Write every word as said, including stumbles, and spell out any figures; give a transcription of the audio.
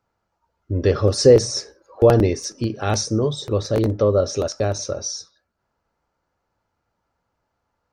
De Josés, Juanes y asnos los hay en todas las casas.